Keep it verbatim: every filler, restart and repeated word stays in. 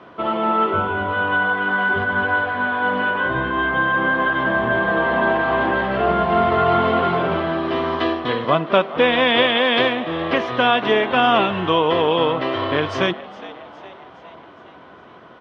Levántate, que está llegando el Señor.